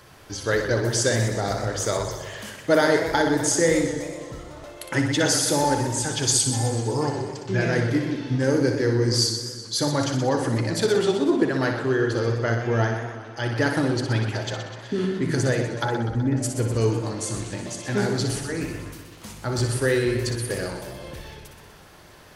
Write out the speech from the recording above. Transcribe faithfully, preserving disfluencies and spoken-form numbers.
right, that we're saying about ourselves. But I, I would say I just saw it in such a small world that I didn't know that there was so much more for me. And so there was a little bit in my career as I look back where I, I definitely was playing catch up mm-hmm. because I, I missed the boat on some things and I was afraid. I was afraid to fail.